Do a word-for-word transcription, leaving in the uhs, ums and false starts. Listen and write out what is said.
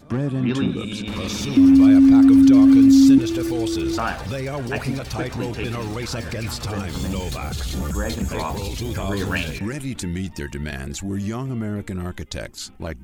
Bread and really tulips, pursued by a pack of dark and sinister forces. They are walking a tightrope in a race against time. Novak. Drag and drop. Rearrange. Ready to meet their demands were young American architects like